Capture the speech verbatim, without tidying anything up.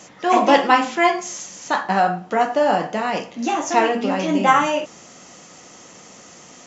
No, but my friend's uh, brother died. Yeah, so you can die